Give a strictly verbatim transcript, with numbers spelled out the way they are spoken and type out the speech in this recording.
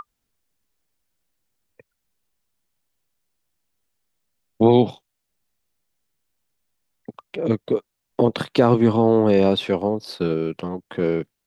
Pour, euh, que- entre carburant et assurance, euh, donc, euh,